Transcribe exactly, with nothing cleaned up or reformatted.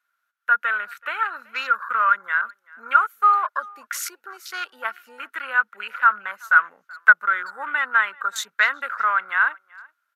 Τα τελευταία δύο χρόνια νιώθω ότι ξύπνησε η αθλήτρια που είχα μέσα μου. Τα προηγούμενα είκοσι πέντε χρόνια